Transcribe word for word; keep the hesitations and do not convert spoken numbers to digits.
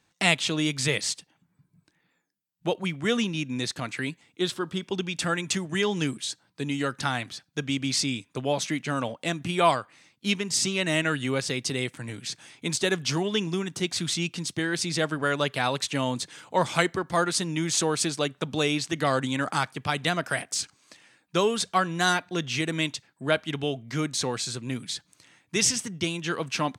actually exist. What we really need in this country is for people to be turning to real news. The New York Times, the B B C, the Wall Street Journal, N P R, even C N N or U S A Today for news, instead of drooling lunatics who see conspiracies everywhere like Alex Jones, or hyper-partisan news sources like The Blaze, The Guardian, or Occupy Democrats. Those are not legitimate, reputable, good sources of news. This is the danger of Trump